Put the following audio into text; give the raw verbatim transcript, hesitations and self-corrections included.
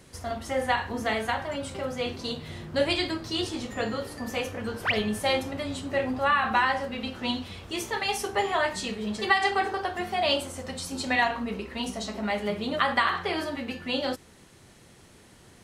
Você não precisa usar exatamente o que eu usei aqui. No vídeo do kit de produtos, com seis produtos para iniciantes, muita gente me perguntou, ah, a base ou B B Cream. Isso também é super relativo, gente. E vai de acordo com a tua preferência. Se tu te sentir melhor com B B Cream, se tu achar que é mais levinho, adapta e usa um B B Cream.